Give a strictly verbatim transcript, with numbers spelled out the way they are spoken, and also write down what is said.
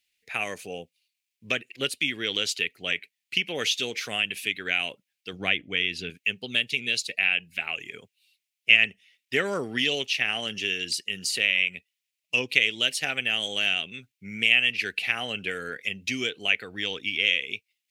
powerful. But let's be realistic. Like, people are still trying to figure out the right ways of implementing this to add value. And there are real challenges in saying, okay, let's have an L L M manage your calendar and do it like a real E A.